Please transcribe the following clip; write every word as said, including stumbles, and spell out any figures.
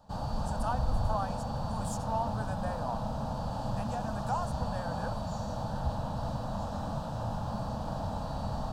It's a type of Christ who is stronger than they are. And yet in the gospel narrative,